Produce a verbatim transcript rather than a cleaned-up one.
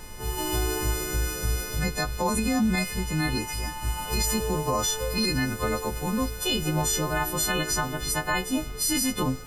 Μεταπόδια μέχρι την αλήθεια. Υφυπουργός Λίνα Νικολακοπούλου και η δημοσιογράφος Αλεξάνδρα Πιστακάκη συζητούν.